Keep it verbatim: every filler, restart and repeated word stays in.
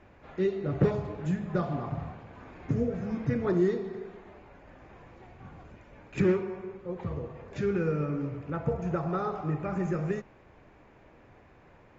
et la porte du Dharma, pour vous témoigner que, oh, pardon, que le, la porte du Dharma n'est pas réservée